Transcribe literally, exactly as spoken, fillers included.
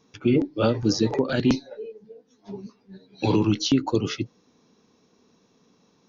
bavuze ko ari uru rukiko rufite